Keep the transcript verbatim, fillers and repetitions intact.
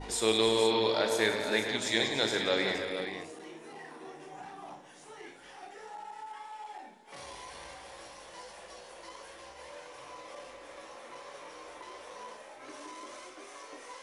solo hacer la inclusión, sino hacerla bien.